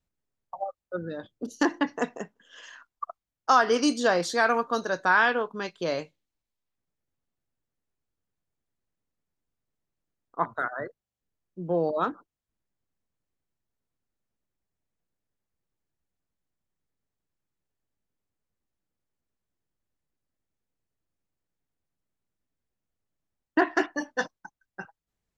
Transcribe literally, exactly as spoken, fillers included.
A ver. Olha, e D J, chegaram a contratar ou como é que é? Ok, boa.